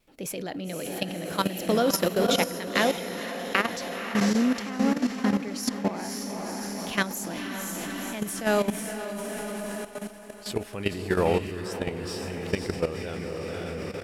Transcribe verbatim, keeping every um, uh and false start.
They say let me know what you think in the comments below, so go check them out at Moontower underscore counseling. And so... So funny to hear all of those things and think about them.